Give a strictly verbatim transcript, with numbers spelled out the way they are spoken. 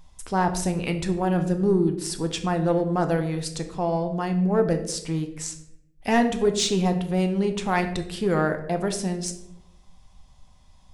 lapsing into one of the moods which my little mother used to call my morbid streaks, and which she had vainly tried to cure ever since